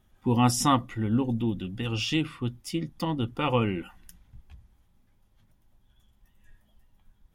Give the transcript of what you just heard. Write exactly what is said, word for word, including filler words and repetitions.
Pour un simple lourdaud de berger, faut-il tant de paroles?